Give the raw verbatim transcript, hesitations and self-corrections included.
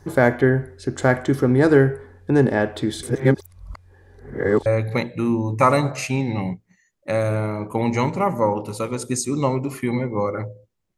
factor, subtract two from the other, and then add two. É, do Tarantino, é, com o John Travolta, só que eu esqueci o nome do filme agora.